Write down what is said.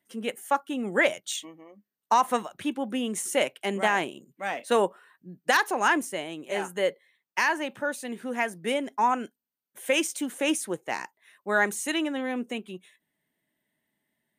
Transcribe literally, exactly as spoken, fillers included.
can get fucking rich mm-hmm. off of people being sick and right. dying. Right. So that's all I'm saying yeah. is that as a person who has been on face to face with that, where I'm sitting in the room thinking,